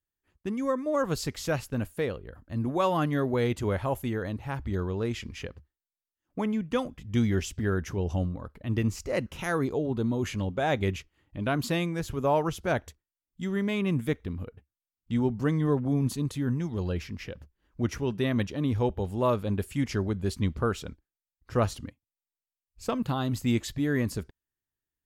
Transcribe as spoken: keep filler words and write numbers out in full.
then you are more of a success than a failure, and well on your way to a healthier and happier relationship. When you don't do your spiritual homework and instead carry old emotional baggage, and I'm saying this with all respect, you remain in victimhood. You will bring your wounds into your new relationship, which will damage any hope of love and a future with this new person. Trust me. Sometimes the experience of